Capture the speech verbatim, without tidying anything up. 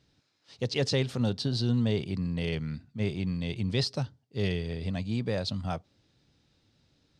Jeg, jeg talte for noget tid siden med en, øh, med en øh, investor, øh, Henrik Eberg, som har